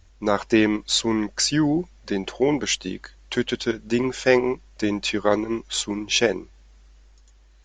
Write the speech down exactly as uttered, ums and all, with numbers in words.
Nachdem Sun Xiu den Thron bestieg, tötete Ding Feng den Tyrannen Sun Chen.